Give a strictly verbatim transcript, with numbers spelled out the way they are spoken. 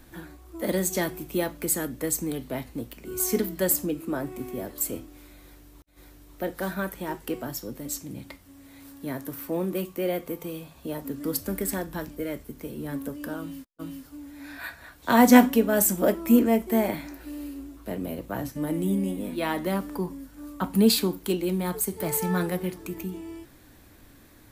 तरस जाती थी आपके साथ दस मिनट बैठने के लिए, सिर्फ दस मिनट मांगती थी आपसे, पर कहाँ थे आपके पास वो दस मिनट? या तो फ़ोन देखते रहते थे, या तो दोस्तों के साथ भागते रहते थे, या तो काम। आज आपके पास वक्त ही वक्त है, पर मेरे पास मन ही नहीं है। याद है आपको, अपने शौक के लिए मैं आपसे पैसे मांगा करती थी।